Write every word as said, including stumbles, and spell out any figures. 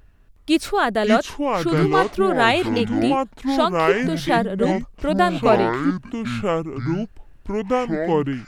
কিছু আদালত শুধুমাত্র রায়ের একটি সংক্ষিপ্তসার রূপ প্রদান করে।